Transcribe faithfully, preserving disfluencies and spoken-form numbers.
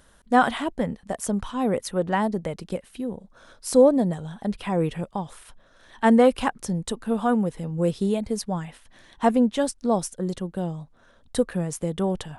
Now it happened that some pirates who had landed there to get fuel saw Nanella and carried her off, and their captain took her home with him, where he and his wife, having just lost a little girl, took her as their daughter.